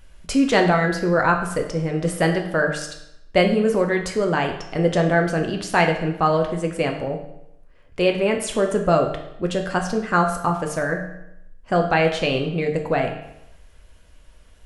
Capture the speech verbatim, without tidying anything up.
Two gendarmes who were opposite to him descended first. Then he was ordered to alight, and the gendarmes on each side of him followed his example. They advanced towards a boat, which a custom house officer held by a chain near the quay.